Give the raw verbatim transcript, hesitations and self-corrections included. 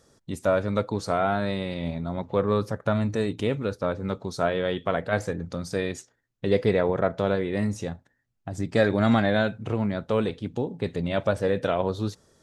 y estaba siendo acusada de, no me acuerdo exactamente de qué, pero estaba siendo acusada de ir para la cárcel. Entonces ella quería borrar toda la evidencia. Así que de alguna manera reunió a todo el equipo que tenía para hacer el trabajo sucio